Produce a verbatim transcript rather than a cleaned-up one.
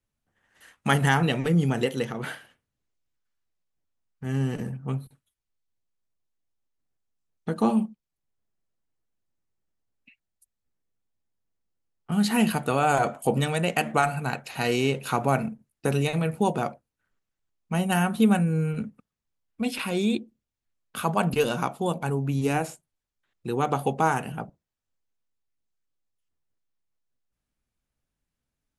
ไม้น้ำเนี่ยไม่มีเมล็ดเลยครับเออแล้วก็อ๋อใช่ครับแต่ว่าผมยังไม่ได้แอดวานซ์ขนาดใช้คาร์บอนแต่เลี้ยงเป็นพวกแบบไม้น้ำที่มันไม่ใช้คาร์บอนเยอะครับพวกอนูเบียสหรือว่าบาโคป้านะครับ